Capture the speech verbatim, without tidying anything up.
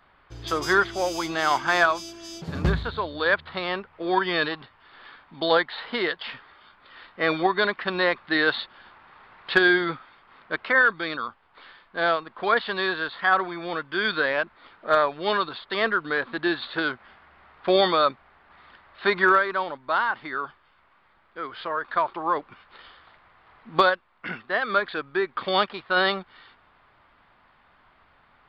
So here's what we now have, and this is a left-hand oriented Blake's hitch, and we're going to connect this to a carabiner. Now the question is, is how do we want to do that? Uh, one of the standard methods is to form a figure eight on a bite here. Oh, sorry, caught the rope. But that makes a big clunky thing.